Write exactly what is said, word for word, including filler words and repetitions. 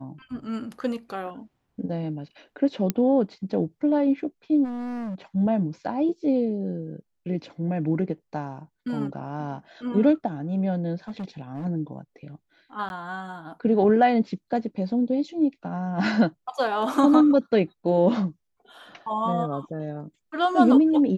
음음. 그니까요. 네 맞아요. 그래서 저도 진짜 '오프라인 쇼핑은 정말 뭐 사이즈를 정말 음. 모르겠다.'든가 뭐 음. 이럴 때 아니면은 사실 잘 안 하는 것 같아요. 아. 그리고 온라인은 집까지 배송도 해 주니까 맞아요. 편한 것도 있고. 네 아. 맞아요. 그럼 그러면 유미 어떠 님은